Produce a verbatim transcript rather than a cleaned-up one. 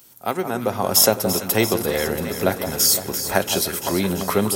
I remember how I sat on the table there in the blackness with patches of green and crimson